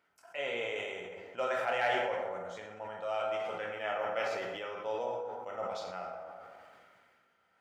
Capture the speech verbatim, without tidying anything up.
Eh, lo dejaré ahí porque, bueno, si en un momento dado el disco termina de romperse y pierdo todo, pues no pasa nada.